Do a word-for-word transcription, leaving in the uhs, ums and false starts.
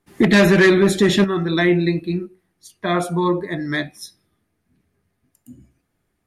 It has a railway station on the line linking Strasbourg and Metz.